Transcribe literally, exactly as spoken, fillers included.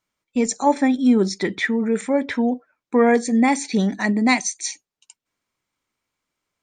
is often used to refer to birds nesting and nests.